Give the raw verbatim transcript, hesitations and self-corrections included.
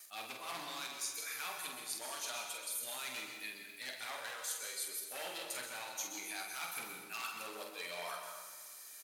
Uh, the bottom line is, how can these large objects flying in, in our airspace with all the technology we have, how can we not know what they are?